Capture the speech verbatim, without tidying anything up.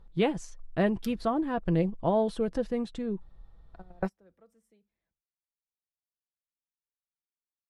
Yes, and keeps on happening. All sorts of things too. Rastové procesy.